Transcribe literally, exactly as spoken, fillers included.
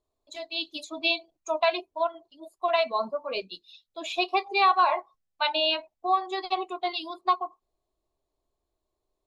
যদি কিছুদিন totally phone use করাই বন্ধ করে দিই, তো সেক্ষেত্রে আবার মানে ফোন যদি আমি টোটালি ইউজ না করতে